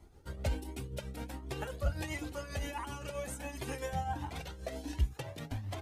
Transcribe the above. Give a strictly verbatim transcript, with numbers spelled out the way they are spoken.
طلي طلي عروستنا